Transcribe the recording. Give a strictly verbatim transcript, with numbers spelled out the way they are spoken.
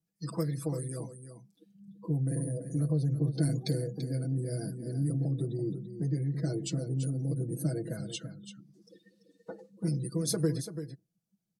il quadrifoglio come una cosa importante della mia, del mio modo di vedere il calcio e del mio modo di fare calcio. Quindi, come sapete, sapete